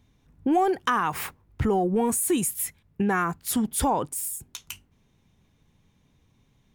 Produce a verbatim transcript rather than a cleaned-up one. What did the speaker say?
One half plus one sixth na two thirds.